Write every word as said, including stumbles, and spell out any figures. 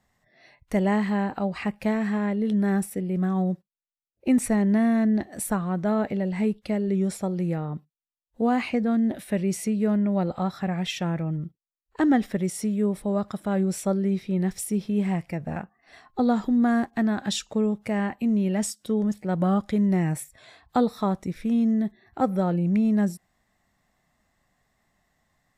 تلاها أو حكاها للناس اللي معه. إنسانان صعدا إلى الهيكل ليصليا، واحد فريسي والآخر عشار. أما الفريسي فوقف يصلي في نفسه هكذا: اللهم أنا أشكرك إني لست مثل باقي الناس الخاطفين الظالمين